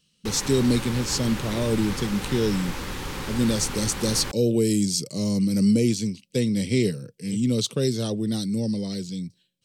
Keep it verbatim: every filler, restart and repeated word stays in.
but still making his son priority and taking care of you. I think that's that's that's always um, an amazing thing to hear. And, you know, it's crazy how we're not normalizing